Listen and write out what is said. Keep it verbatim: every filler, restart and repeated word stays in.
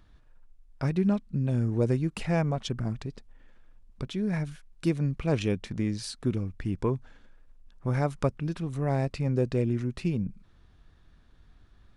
I do not know whether you care much about it, but you have given pleasure to these good old people, who have but little variety in their daily routine.